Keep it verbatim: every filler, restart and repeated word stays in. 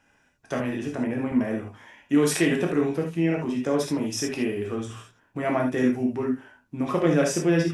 También, ese también es muy melo. Y vos que yo te pregunto aquí una cosita, vos que me dice que sos muy amante del fútbol, ¿nunca pensaste pues así